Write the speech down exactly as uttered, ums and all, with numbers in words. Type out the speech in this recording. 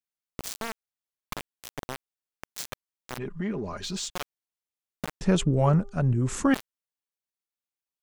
It realizes it has won a new friend.